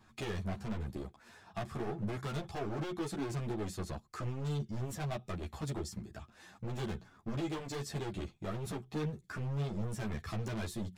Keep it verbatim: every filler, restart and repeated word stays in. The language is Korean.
나타나는데요. 앞으로 물가는 더 오를 것으로 예상되고 있어서 금리 인상 압박이 커지고 있습니다. 문제는 우리 경제 체력이 연속된 금리 인상을 감당할 수 있겠습니다.